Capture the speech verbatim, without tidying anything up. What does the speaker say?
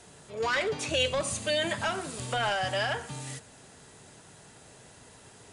one tablespoon of butter,